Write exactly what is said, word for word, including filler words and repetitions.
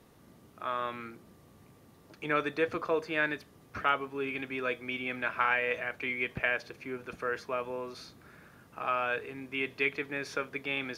Um, you know, the difficulty on it's probably going to be like medium to high after you get past a few of the first levels. Uh, and the addictiveness of the game is